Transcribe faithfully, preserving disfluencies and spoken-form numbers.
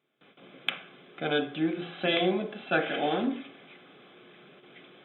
Going to do the same with the second one.